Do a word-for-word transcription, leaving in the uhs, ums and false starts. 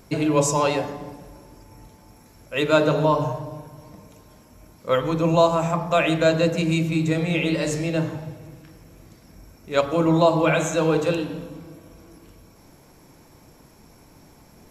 الوصايا عباد الله، اعبدوا الله حق عبادته في جميع الأزمنة. يقول الله عز وجل: